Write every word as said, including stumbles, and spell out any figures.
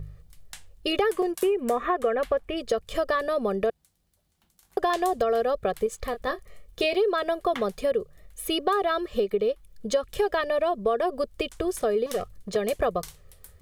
ଇଡାଗୁଞ୍ଚି ମହାଗଣପତି ଯକ୍ଷଗାନ ମଣ୍ଡଳୀ ଯକ୍ଷଗାନ ଦଳର ପ୍ରତିଷ୍ଠାତା କେରେମାନଙ୍କ ମଧ୍ୟରୁ ଶିବାରାମ ହେଗଡ଼େ ଯକ୍ଷଗାନର ବଡ଼ଗୁତିଟ୍ଟୁ ଶୈଳୀର ଜଣେ ପ୍ରବକ୍ତା ।